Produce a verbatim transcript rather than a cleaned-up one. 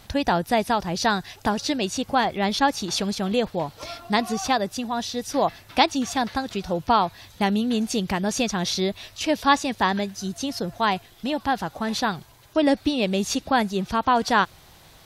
推倒在灶台上，导致煤气罐燃烧起熊熊烈火。男子吓得惊慌失措，赶紧向当局投报。两名民警赶到现场时，却发现阀门已经损坏，没有办法关上。为了避免煤气罐引发爆炸，